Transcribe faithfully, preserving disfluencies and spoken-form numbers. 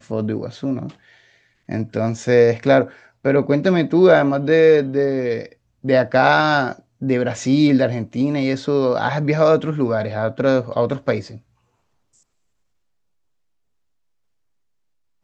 Foz de Iguazú, ¿no? Entonces, claro, pero cuéntame tú, además de, de, de acá, de Brasil, de Argentina y eso, ¿has viajado a otros lugares, a otros, a otros países?